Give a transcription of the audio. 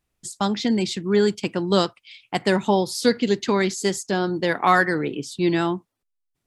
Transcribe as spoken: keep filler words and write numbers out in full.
dysfunction, they should really take a look at their whole circulatory system, their arteries, you know?